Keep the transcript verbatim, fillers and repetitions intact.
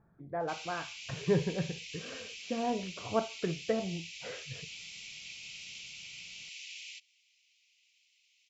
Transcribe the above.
น่ารักมากใช่โคตรตื่นเต้น